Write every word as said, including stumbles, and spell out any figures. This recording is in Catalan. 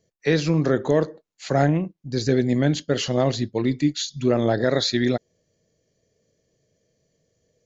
És un record franc d'esdeveniments personals i polítics durant la Guerra Civil anglesa.